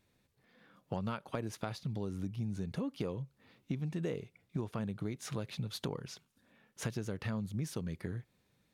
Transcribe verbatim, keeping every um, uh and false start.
While not quite as fashionable as the Ginza in Tokyo, even today you will find a great selection of stores, such as our town's miso maker,